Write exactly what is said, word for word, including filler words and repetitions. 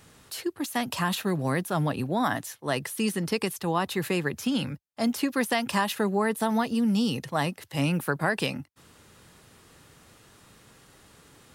two percent cash rewards on what you want, like season tickets to watch your favorite team, and two percent cash rewards on what you need, like paying for parking.